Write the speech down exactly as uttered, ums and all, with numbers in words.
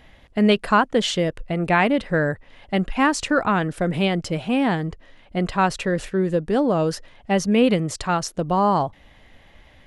And they caught the ship and guided her, and passed her on from hand to hand, and tossed her through the billows as maidens toss the ball.